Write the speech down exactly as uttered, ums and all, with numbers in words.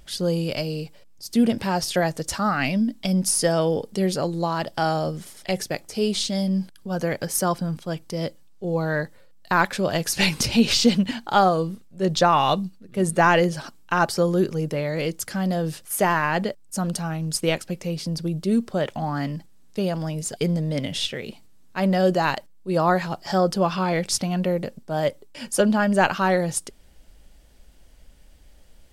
actually a student pastor at the time. And so there's a lot of expectation, whether it was self-inflicted or actual expectation of the job, because that is absolutely there. It's kind of sad sometimes the expectations we do put on families in the ministry. I know that we are held to a higher standard, but sometimes that higher